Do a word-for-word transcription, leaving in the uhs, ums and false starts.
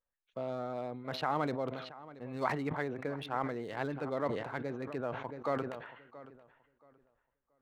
فمش عملي برضه. ان الواحد يجيب حاجه زي كده مش عملي. هل انت جربت حاجه زي كده؟ فكرت؟